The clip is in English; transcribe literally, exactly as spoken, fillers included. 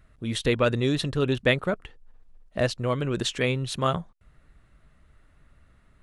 Will you stay by the news until it is bankrupt?" asked Norman with a strange smile.